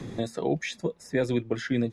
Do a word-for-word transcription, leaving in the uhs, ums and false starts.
сообщество связывают большие надежды.